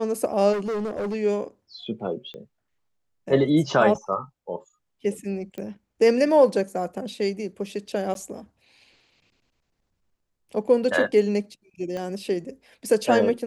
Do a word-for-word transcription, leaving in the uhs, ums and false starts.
Sonrası ağırlığını alıyor. Süper bir şey. Hele Evet. iyi Alt- çaysa of. Kesinlikle. Demleme olacak zaten, şey değil, poşet çay asla. O konuda çok Evet. gelenekçidir yani şeydi. Mesela çay Evet. makinesi